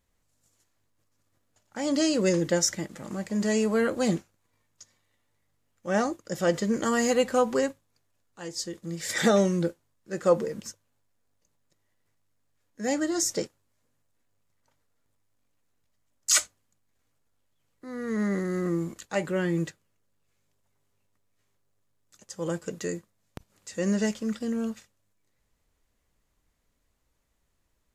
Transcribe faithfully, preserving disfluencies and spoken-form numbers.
I can tell you where the dust came from. I can tell you where it went. Well, if I didn't know I had a cobweb, I certainly found the cobwebs. They were dusty. Hmm, I groaned. That's all I could do. Turn the vacuum cleaner off.